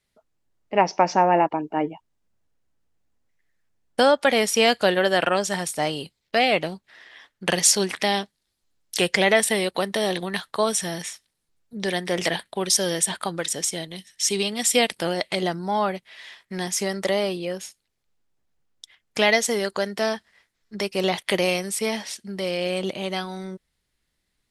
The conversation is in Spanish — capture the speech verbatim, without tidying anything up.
Traspasaba la pantalla. Todo parecía color de rosas hasta ahí, pero resulta que Clara se dio cuenta de algunas cosas durante el transcurso de esas conversaciones. Si bien es cierto, e- el amor nació entre ellos, Clara se dio cuenta de que las creencias de él eran un